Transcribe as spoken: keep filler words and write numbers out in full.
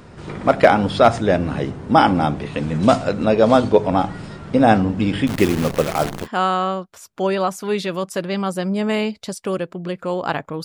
marka aanu saas leenahay ma aanan bixinin ma nagama go'na inaanu dhiiri gelino badcad. Spojila svůj život se dvěma zeměmi, Českou republikou a Rakouskem.